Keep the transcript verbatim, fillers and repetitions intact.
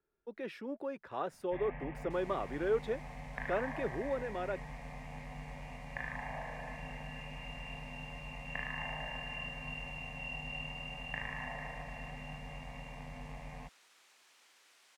કે શું કોઈ ખાસ સોદો ટૂંક સમયમાં આવી રહ્યો છે? કારણ કે હું અને મારા